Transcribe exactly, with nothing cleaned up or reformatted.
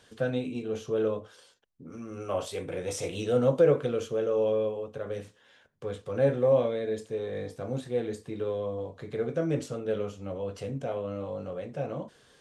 gustan y, y los suelo, no siempre de seguido, ¿no? Pero que lo suelo otra vez, pues ponerlo, a ver este, esta música, el estilo, que creo que también son de los no- ochenta o no- noventa, ¿no?